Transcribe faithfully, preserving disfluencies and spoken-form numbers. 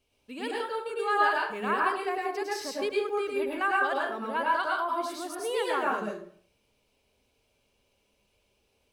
Real company द्वारा हेरा गेल पैकेजक क्षतिपूर्ति भेटला पर हमरा तऽ अविश्वसनीय लागल।